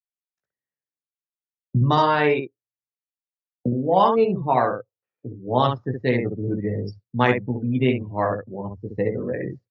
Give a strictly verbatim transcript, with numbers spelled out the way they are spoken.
My longing heart wants to say the Blue Jays. My bleeding heart wants to say the Rays.